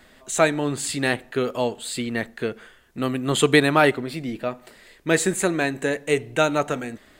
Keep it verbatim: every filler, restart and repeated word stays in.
Simon Sinek o Sinek, non, non so bene mai come si dica, ma essenzialmente è dannatamente